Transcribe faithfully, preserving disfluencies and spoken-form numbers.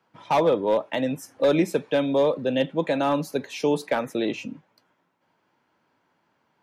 However, and in early September, the network announced the show's cancellation.